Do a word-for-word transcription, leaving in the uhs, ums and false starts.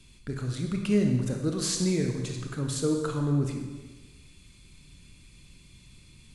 because you begin with that little sneer which has become so common with you.